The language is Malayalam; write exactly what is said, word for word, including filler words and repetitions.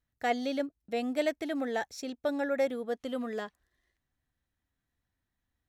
കല്ലിലും വെങ്കലത്തിലുമുള്ള ശില്പങ്ങളുടെ രൂപത്തിലുമുള്ള